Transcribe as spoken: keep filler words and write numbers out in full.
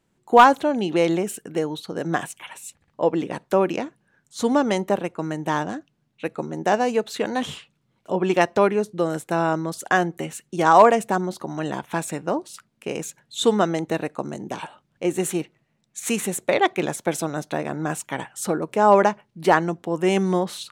cuatro niveles de uso de máscaras: obligatoria, sumamente recomendada, recomendada y opcional. Obligatorios, donde estábamos antes, y ahora estamos como en la fase dos, que es sumamente recomendado. Es decir, sí se espera que las personas traigan máscara, solo que ahora ya no podemos